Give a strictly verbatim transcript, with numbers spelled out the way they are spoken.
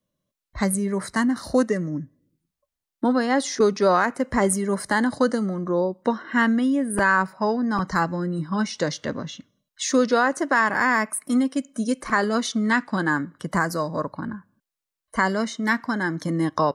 پذیرفتن خودمون. ما باید شجاعت پذیرفتن خودمون رو با همه ضعف‌ها و ناتوانی‌هاش داشته باشیم. شجاعت برعکس اینه که دیگه تلاش نکنم که تظاهر کنم. تلاش نکنم که نقاب